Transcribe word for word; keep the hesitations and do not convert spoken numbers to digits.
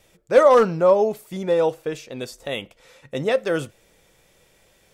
There are no female fish in this tank, and yet there's